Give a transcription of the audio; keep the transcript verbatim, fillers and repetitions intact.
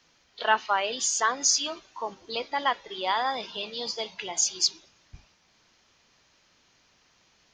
Rafael Sanzio completa la tríada de genios del clasicismo.